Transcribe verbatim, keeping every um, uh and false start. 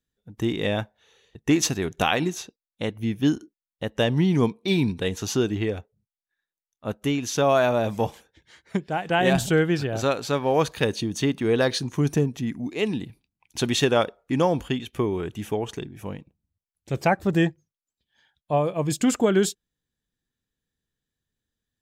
Og det er, dels er det jo dejligt, at vi ved, at der er minimum en, der er interesseret i det her. Og dels så er hvor der, der er ja, en service, ja. Så, så er vores kreativitet jo heller ikke sådan fuldstændig uendelig. Så vi sætter enorm pris på de forslag, vi får ind. Så tak for det. Og, og hvis du skulle have lyst